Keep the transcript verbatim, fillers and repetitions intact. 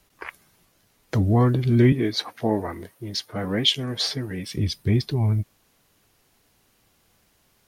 The World Leaders Forum Inspirational Series is based on